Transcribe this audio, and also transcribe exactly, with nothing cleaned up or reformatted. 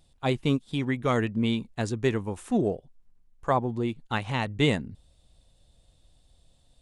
I think he regarded me as a bit of a fool. Probably I had been.